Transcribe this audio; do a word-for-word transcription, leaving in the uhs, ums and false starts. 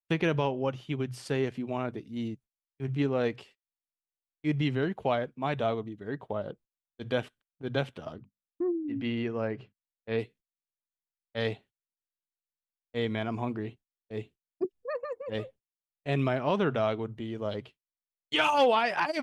thinking about what he would say if he wanted to eat. It would be like, he would be very quiet. My dog would be very quiet. The deaf, the deaf dog. He'd be like, "Hey, hey, hey, man, I'm hungry. Hey, hey." And my other dog would be like, "Yo, I, I